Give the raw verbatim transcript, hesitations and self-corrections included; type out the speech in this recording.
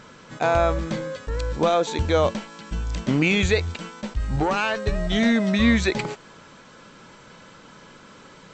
Um, what else it got? Music, brand new music